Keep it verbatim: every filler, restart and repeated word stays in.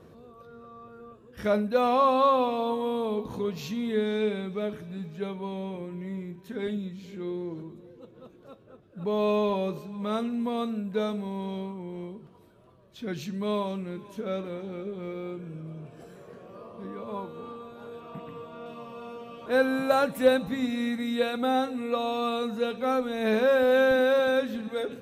خنده و خوشی وقت جوانی طی شد، باز من ماندم و چشمان ترم. علت پیری من راز غم هجر